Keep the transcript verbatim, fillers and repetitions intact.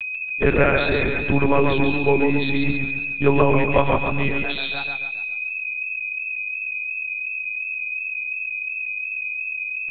erääseen turvallisuuspoliisiin, jolla oli paha mies.